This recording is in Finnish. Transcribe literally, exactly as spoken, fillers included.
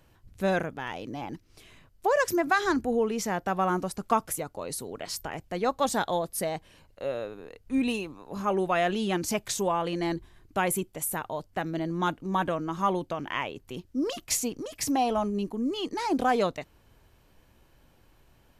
Förväinen. Voidaanko me vähän puhua lisää tavallaan tuosta kaksijakoisuudesta, että joko sä oot se ö, ylihaluva ja liian seksuaalinen, tai sitten sä oot tämmöinen mad- Madonna, haluton äiti. Miksi, miksi meillä on niin, kuin niin näin rajoitettu?